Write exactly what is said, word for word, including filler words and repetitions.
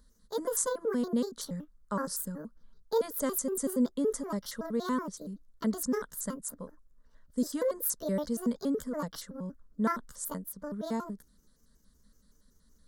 In the same way, nature, also, in its essence is an intellectual reality, and is not sensible. The human spirit is an intellectual, not sensible reality.